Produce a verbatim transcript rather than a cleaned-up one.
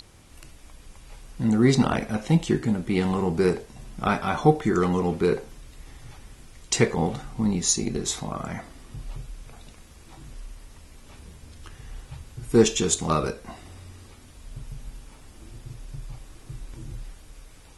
And the reason I, I think you're going to be a little bit, I, I hope you're a little bit tickled when you see this fly. Fish just love it.